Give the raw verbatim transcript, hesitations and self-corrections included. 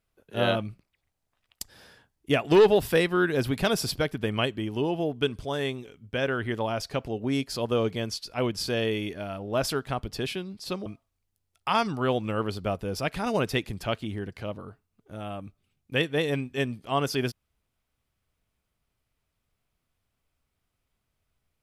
Yeah. Um, yeah, Louisville favored, as we kind of suspected they might be. Louisville been playing better here the last couple of weeks, although against, I would say, uh, lesser competition. Some, I'm real nervous about this. I kind of want to take Kentucky here to cover. Um, they, they, and, and honestly, this